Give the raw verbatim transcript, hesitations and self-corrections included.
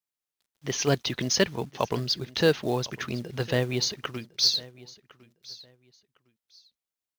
This led to considerable problems with turf wars between the various groups.